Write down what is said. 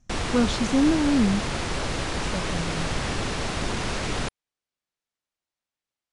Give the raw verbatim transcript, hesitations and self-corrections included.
Well, she's in the room.